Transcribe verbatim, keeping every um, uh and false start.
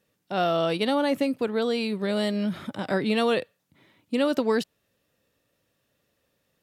Uh, you know what I think would really ruin, uh, or you know what, you know what the worst